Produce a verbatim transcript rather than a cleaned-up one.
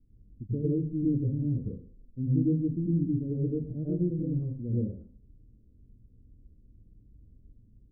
because he is a hamper and gives the cheesy flavor, everything else there.